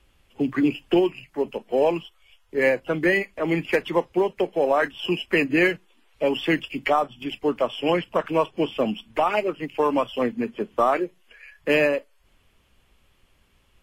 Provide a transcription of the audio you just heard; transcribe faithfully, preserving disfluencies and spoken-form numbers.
cumprimos todos os protocolos. É, também é uma iniciativa protocolar de suspender é, os certificados de exportações para que nós possamos dar as informações necessárias, é,